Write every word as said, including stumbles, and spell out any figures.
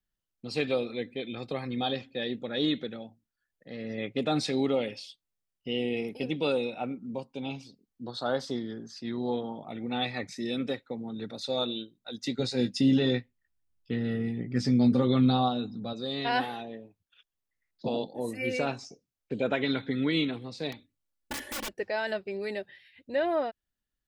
No sé lo- lo que- los otros animales que hay por ahí, pero eh, ¿qué tan seguro es? ¿Qué, qué tipo de... a- vos tenés, vos sabés si, si hubo alguna vez accidentes como le pasó al, al chico ese de Chile que, que se encontró con una Ah, ballena, eh, o, o sí, quizás que te ataquen los pingüinos, no sé. me tocaban los pingüinos. No,